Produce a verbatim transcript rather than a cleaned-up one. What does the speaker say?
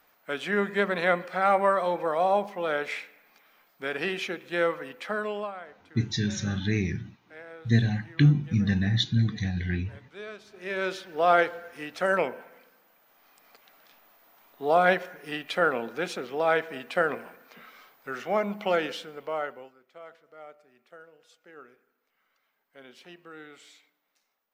as you have given him power over all flesh, that he should give eternal life to Pictures are rare. There are two in the National Gallery. And this is life eternal. Life eternal. This is life eternal. There's one place in the Bible that talks about the eternal spirit, and it's Hebrews